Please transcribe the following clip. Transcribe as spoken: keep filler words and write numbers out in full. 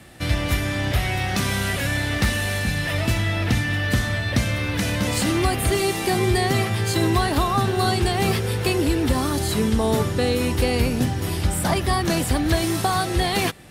全為接近你，全為捍衛你，驚險也全無避忌，世界未曾明白你。